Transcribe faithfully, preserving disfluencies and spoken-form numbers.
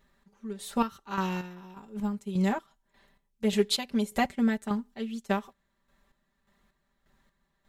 Du coup, le soir à vingt et une heures, ben, je check mes stats le matin à huit heures.